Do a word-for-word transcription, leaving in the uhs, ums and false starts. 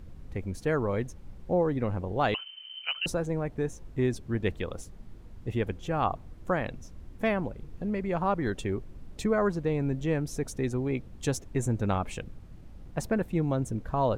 taking steroids, or you don't have a life, exercising like this is ridiculous. If you have a job, friends, family, and maybe a hobby or two, two hours a day in the gym six days a week just isn't an option. I spent a few months in college